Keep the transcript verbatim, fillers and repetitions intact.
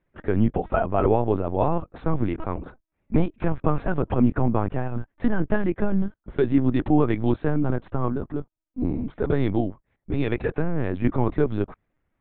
reconnu pour faire valoir vos avoirs sans vous les prendre. Mais quand vous pensez à votre premier compte bancaire, tu sais, dans le temps à l'école, là, vous faisiez vos dépôts avec vos scènes dans la petite enveloppe, là. Hum, c'était bien beau. Mais avec le temps, ce vieux compte-là vous a coûté